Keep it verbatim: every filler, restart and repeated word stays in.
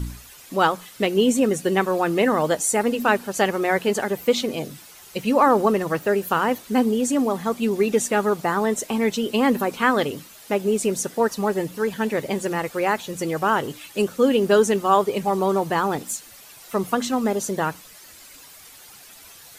Well, magnesium is the number one mineral that seventy-five percent of Americans are deficient in. If you are a woman over thirty-five, magnesium will help you rediscover balance, energy, and vitality. Magnesium supports more than three hundred enzymatic reactions in your body, including those involved in hormonal balance. From Functional Medicine Doc.